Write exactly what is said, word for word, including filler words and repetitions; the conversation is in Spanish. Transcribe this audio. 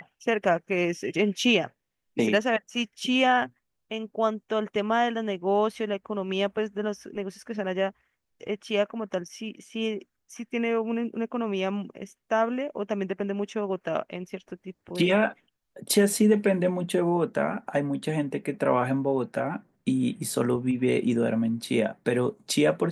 cerca, que es en Chía. Quisiera Sí. saber si Chía, en cuanto al tema de los negocios, la economía, pues de los negocios que están allá, eh, Chía como tal, sí, sí, sí tiene una, una economía m- estable o también depende mucho de Bogotá en cierto tipo de... Chía, Chía sí depende mucho de Bogotá. Hay mucha gente que trabaja en Bogotá y, y solo vive y duerme en Chía. Pero Chía por